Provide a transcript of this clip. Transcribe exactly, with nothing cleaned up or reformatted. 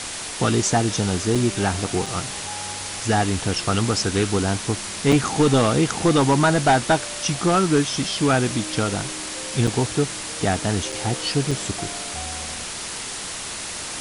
بالای سر جنازه یک رحل قرآن. زرین تاج خانم با صدای بلند گفت ای خدا ای خدا با من بدبخت چیکار داشتی شوهر بیچاره‌ام. اینو گفت و گردنش کج شد و سکوت.